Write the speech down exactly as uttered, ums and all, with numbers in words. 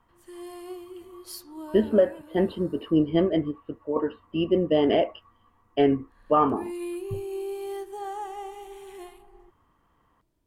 This led to tension between him and his supporter Steven Van Eyck and Vamos.